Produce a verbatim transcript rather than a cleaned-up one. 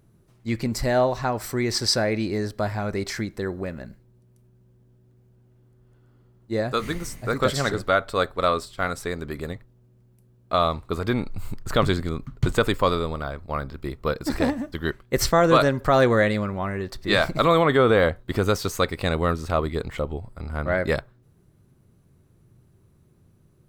You can tell how free a society is by how they treat their women. Yeah, I think this, that I think question kind of goes back to like what I was trying to say in the beginning. Um, because I didn't. This conversation is definitely farther than when I wanted it to be, but it's okay. It's a group. It's farther but, than probably where anyone wanted it to be. Yeah, I don't really want to go there because that's just like a can of worms. Is how we get in trouble and how, right. Yeah.